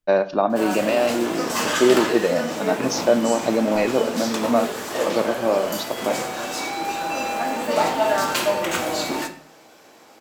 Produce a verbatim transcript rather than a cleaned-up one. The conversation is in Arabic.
في العمل الجماعي خير وكده يعني. أنا حاسس فعلا إن هو حاجة مميزة وأتمنى إن أنا أجربها مستقبلا.